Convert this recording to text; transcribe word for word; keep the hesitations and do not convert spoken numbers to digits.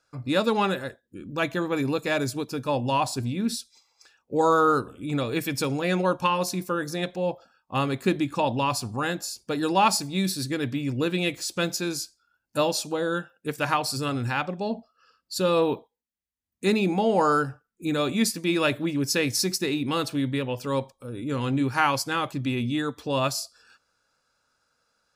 The other one, like everybody look at, is what's called loss of use. Or, you know, if it's a landlord policy, for example, um, it could be called loss of rents. But your loss of use is going to be living expenses elsewhere if the house is uninhabitable. So anymore, you know, it used to be like we would say six to eight months we would be able to throw up, uh, you know, a new house. Now it could be a year plus.